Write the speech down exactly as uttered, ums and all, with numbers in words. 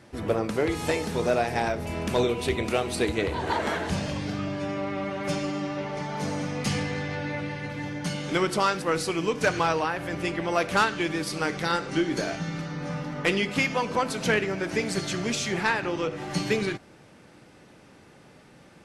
But I'm very thankful that I have my little chicken drumstick here. And there were times where I sort of looked at my life and thinking, well, I can't do this and I can't do that. And you keep on concentrating on the things that you wish you had, or the things that